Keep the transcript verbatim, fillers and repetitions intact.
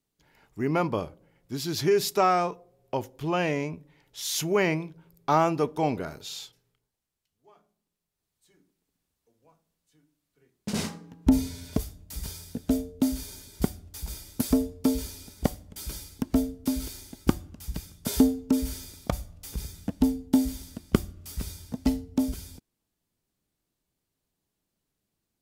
Remember, this is his style of playing swing on the congas.